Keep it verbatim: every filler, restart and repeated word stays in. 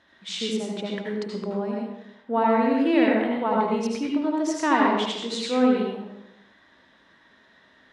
she said gently to the boy. "Why are you here, and why do these people of the sky wish to destroy you?"